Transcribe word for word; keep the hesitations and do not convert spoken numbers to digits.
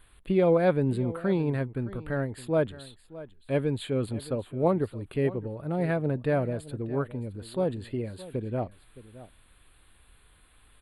P O Evans and Crean have been preparing sledges. Evans shows himself wonderfully capable, and I haven't a doubt as to the working of the sledges he has fitted up.